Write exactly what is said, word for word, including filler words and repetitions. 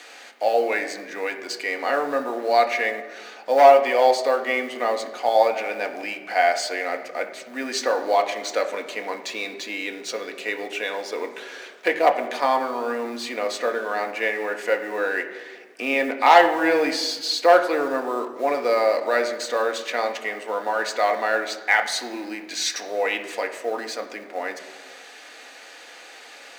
always enjoyed this game. I remember watching a lot of the All-Star games when I was in college. I didn't have League Pass, so you know, I'd, I'd really start watching stuff when it came on T N T and some of the cable channels that would pick up in common rooms, you know, starting around January, February. And I really starkly remember one of the Rising Stars Challenge games where Amari Stoudemire just absolutely destroyed for like forty-something points.